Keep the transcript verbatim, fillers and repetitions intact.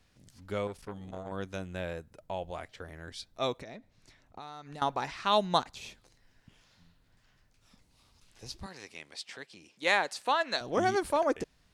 go for more than the All Black trainers. Okay. Um, now, by how much? This part of the game is tricky. Yeah, it's fun, though. We're having fun with it.